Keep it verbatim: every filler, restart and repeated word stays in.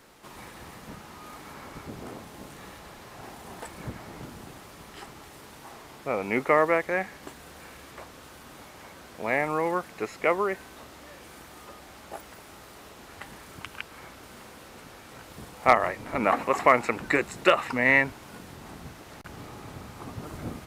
Is that a new car back there? Land Rover Discovery? Alright, enough. Let's find some good stuff, man.